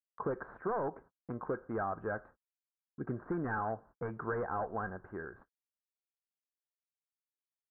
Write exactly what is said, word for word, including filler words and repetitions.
click Stroke and click the object, we can see now a gray outline appears.